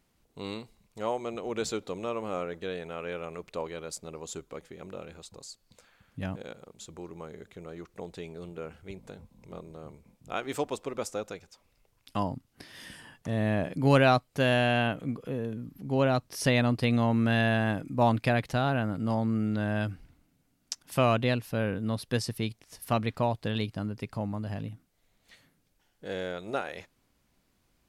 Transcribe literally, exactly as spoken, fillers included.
Mm. Ja, men och dessutom när de här grejerna redan uppdagades när det var superakvem där i höstas. Ja. Eh, så borde man ju kunna ha gjort någonting under vintern. Men eh, nej, vi får hoppas på det bästa helt enkelt. Ja. Eh, går det att eh, går det att säga någonting om eh, bankaraktären? Någon eh, fördel för något specifikt fabrikat eller liknande till kommande helg? Eh, nej.